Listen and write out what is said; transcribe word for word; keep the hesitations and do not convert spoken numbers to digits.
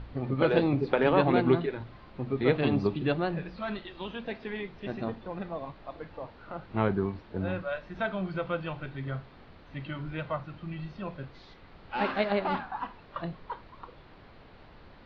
On peut pas faire une. C'est pas l'erreur, on est bloqué là. On peut pas faire une Spider-Man. Swan, ils ont juste activé l'électricité puis on est mort, hein. Rappelle-toi. Ah ouais, de ouf. Ouais, bah, c'est ça qu'on vous a pas dit en fait, les gars. C'est que vous allez repartir tout nus d'ici en fait. Aïe aïe aïe aïe.